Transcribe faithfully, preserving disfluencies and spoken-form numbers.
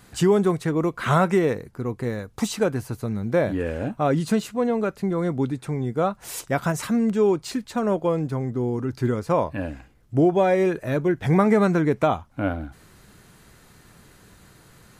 지원 정책으로 강하게 그렇게 푸시가 됐었었는데 예. 아, 이천십오 년 같은 경우에 모디 총리가 약 한 삼조 칠천억 원 정도를 들여서 예. 모바일 앱을 백만 개 만들겠다. 예.